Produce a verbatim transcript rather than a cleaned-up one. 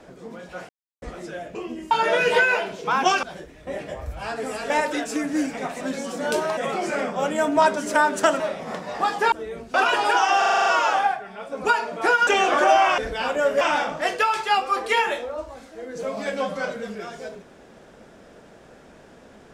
Daddy T V. Only a matter of time telling me. What time? What time? What time? And don't y'all forget it. Don't get no better than this.